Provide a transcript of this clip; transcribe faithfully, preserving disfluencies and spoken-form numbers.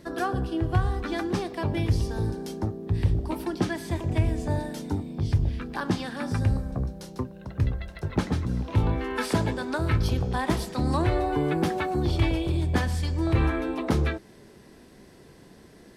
A droga que invade a minha cabeça, confundindo as certezas da minha razão. O sábado da noite parece tão longe da segunda.